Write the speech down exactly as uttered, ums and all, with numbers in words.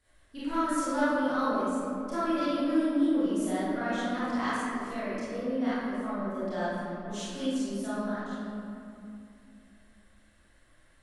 You promise to love me always. Tell me that you really mean what you said, or I shall have to ask the fairy to give me back the form of the dove, which pleased you so much.